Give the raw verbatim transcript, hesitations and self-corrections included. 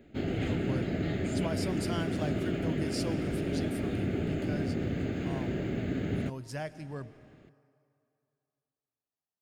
You know, but that's why sometimes like crypto gets so confusing for people because um, you know exactly where